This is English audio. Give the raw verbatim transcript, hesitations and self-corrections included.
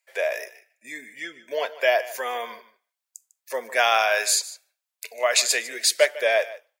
that. You you want that from from guys, or I should say you expect that